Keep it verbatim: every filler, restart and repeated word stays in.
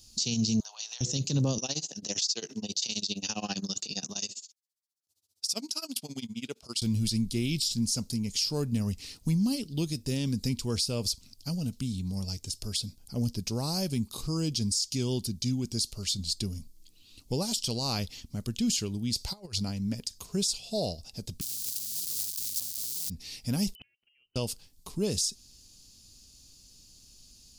changing the way they're thinking about life, and they're certainly changing how I'm looking at life. Sometimes when we meet a person who's engaged in something extraordinary, we might look at them and think to ourselves, I want to be more like this person. I want the drive and courage and skill to do what this person is doing. Well, last July, my producer, Louise Powers, and I met Chris Hall at the B M W Motorrad Days in Berlin. And I thought to myself, Chris